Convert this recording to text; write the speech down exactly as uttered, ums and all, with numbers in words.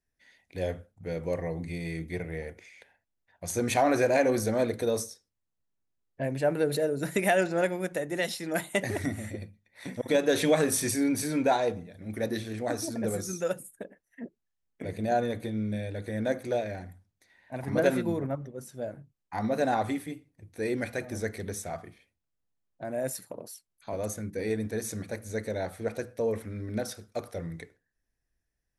لعب بره وجي وجي الريال. اصل مش عامله زي الاهلي والزمالك كده اصلا. يعني مش عامل مش اهلي وزمالك. اهلي وزمالك ممكن تأدي لي عشرين واحد. ممكن ادي عشرين واحد السيزون السيزون ده عادي يعني، ممكن ادي عشرين واحد السيزون ده السيزون بس. ده بس. لكن يعني لكن لكن هناك لا يعني. انا في دماغي في عامة، جول رونالدو بس فعلا. عامة يا عفيفي انت ايه محتاج آه. تذاكر لسه يا عفيفي؟ انا اسف، خلاص حاضر. خلاص انت ايه، انت لسه محتاج تذاكر يا عفيفي، محتاج تطور في- من نفسك اكتر من كده.